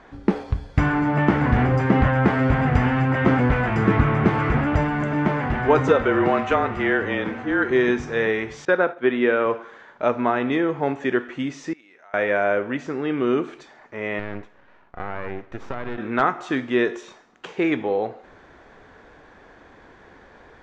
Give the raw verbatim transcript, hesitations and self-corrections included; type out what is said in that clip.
What's up everyone, John here, and here is a setup video of my new home theater P C. I uh, recently moved and I decided not to get cable